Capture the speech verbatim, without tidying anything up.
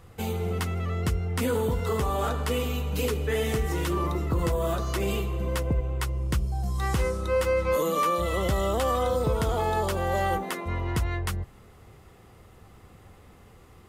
Yuko wapi kipenzi, yuko wapi? Oh, oh, oh, oh.